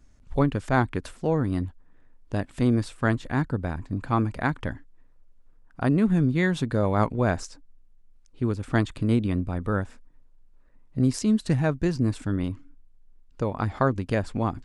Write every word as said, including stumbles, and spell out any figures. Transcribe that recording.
Point of fact, it's Florian, that famous French acrobat and comic actor. I knew him years ago out west. He was a French-Canadian by birth, and he seems to have business for me, though I hardly guess what.